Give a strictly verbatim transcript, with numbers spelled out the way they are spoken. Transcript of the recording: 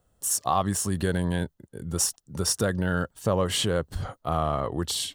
obviously getting it, the, the Stegner Fellowship, uh, which